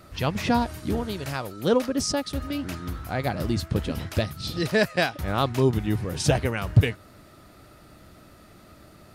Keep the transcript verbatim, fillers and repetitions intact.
Jump shot? You won't even have a little bit of sex with me? Mm-hmm. I got to at least put you on the bench. Yeah. And I'm moving you for a second round pick.